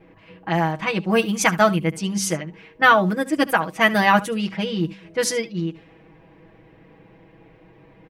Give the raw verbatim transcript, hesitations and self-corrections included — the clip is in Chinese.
呃，它也不会影响到你的精神。那我们的这个早餐呢，要注意可以就是以